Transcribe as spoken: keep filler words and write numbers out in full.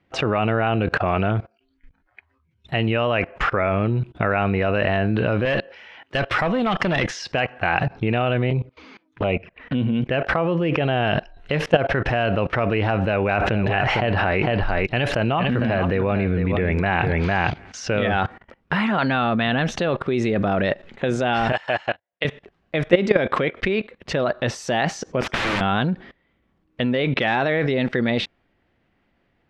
to run around a corner and you're like prone around the other end of it, they're probably not going to expect that. You know what I mean? Like, mm-hmm. they're probably going to, if they're prepared, they'll probably have their weapon at head height, head height. And if they're not prepared, they're not they won't prepared, even be won't doing that. Doing that. So yeah. I don't know, man. I'm still queasy about it because uh, if if they do a quick peek to like, assess what's going on, and they gather the information